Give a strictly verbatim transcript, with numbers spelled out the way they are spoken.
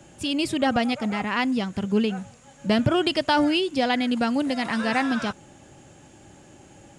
Sini sudah banyak kendaraan yang terguling. Dan perlu diketahui, jalan yang dibangun dengan anggaran mencapai